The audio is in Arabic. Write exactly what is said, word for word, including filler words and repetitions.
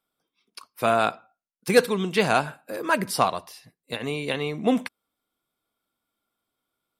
فتقدر تقول من جهة ما قد صارت يعني يعني ممكن